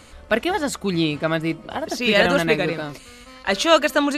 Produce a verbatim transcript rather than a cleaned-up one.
Per què vas escollir, que m'has dit? Ara t'explicaré sí, una anècdota. Això, aquesta música